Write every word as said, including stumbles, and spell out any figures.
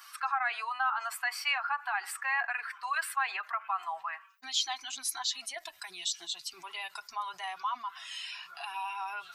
района Анастасия Хатальская рыхтуе свае прапановы. Начинать нужно с наших деток, конечно же, тем более как молодая мама.